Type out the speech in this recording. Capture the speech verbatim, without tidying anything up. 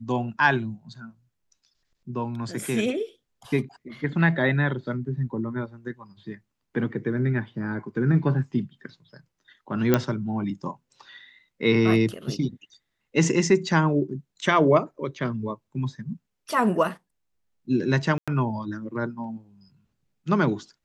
Don algo, o sea, Don no sé qué, ¿Sí? que, que es una cadena de restaurantes en Colombia bastante conocida, pero que te venden ajiaco, te venden cosas típicas, o sea, cuando ibas al mall y todo. Ay, Eh, qué pues rico. sí, ese, ese chau- chagua o changua, ¿cómo se llama? Changua. La, la changua no, la verdad no, no me gusta.